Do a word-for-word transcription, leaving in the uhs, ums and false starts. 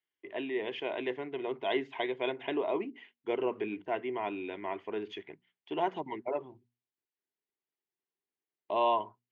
قال لي يا باشا قال لي: "يا فندم لو أنت عايز حاجة فعلًا حلوة أوي، جرّب البتاعة دي مع ال مع الfried chicken." قُلت له: "هاتها أمّا نجرّبها." آه.